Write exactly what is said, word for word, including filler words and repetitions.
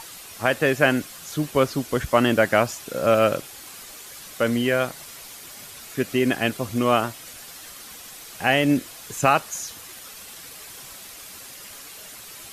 Heute ist ein super, super spannender Gast äh, bei mir, für den einfach nur ein Satz